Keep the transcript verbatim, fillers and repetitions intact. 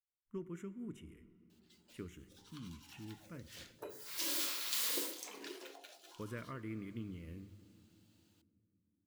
若不是误解，就是一知半解。我在二零零零年